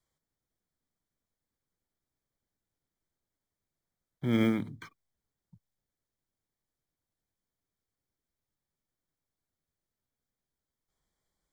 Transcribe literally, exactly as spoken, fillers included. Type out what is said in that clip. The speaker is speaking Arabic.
مم.